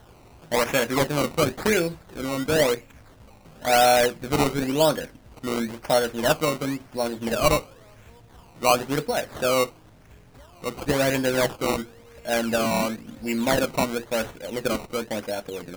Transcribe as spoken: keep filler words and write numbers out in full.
Like I said, if you get another part two in one day, uh, the video is going to be longer. I mean, it's harder for me to upload them, longer for me to edit, longer for me to play. So, let's get right into the next one, and um, we might have come to this class, look at our skill points afterwards.